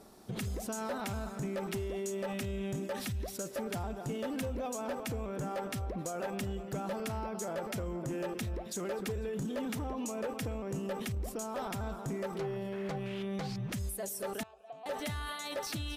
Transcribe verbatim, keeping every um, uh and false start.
साथ गे ससुरा के लोगवा तोरा बड़ा निक लागत गे छोड़ दिल ही हमर तोई साथ गे ससुरा जाय छी